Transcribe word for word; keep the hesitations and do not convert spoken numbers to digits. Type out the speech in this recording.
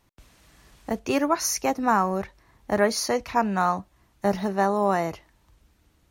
Y Dirwasgiad Mawr, yr Oesoedd Canol, y Rhyfel Oer.